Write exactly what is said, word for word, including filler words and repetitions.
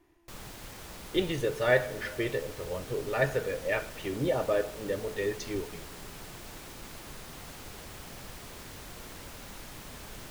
In dieser Zeit und später in Toronto leistete er Pionierarbeit in der Modelltheorie.